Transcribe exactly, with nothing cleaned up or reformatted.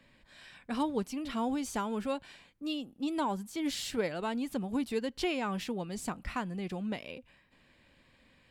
然后我经常会想，我说你你脑子进水了吧？你怎么会觉得这样是我们想看的那种美？